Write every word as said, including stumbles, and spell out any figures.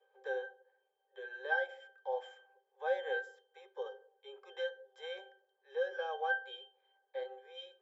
The, the life of various people, included J. Lelawati and V.